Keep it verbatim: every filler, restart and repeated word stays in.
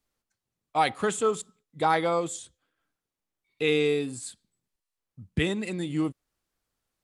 All right, Christos Gigos is been in the U of